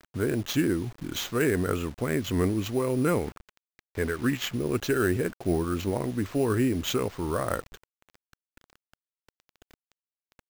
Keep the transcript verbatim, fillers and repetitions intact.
Then, too, his fame as a plainsman was well known, and it reached military headquarters long before he himself arrived.